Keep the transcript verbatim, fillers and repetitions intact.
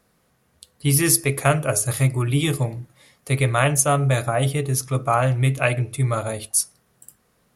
Dies ist bekannt als "Regulierung" der gemeinsamen Bereiche des globalen Miteigentümerrechts.